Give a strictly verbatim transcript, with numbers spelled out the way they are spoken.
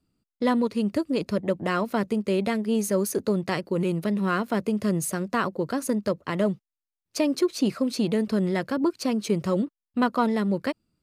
là một hình thức nghệ thuật độc đáo và tinh tế đang ghi dấu sự tồn tại của nền văn hóa và tinh thần sáng tạo của các dân tộc Á Đông. Tranh trúc chỉ không chỉ đơn thuần là các bức tranh truyền thống, mà còn là một cách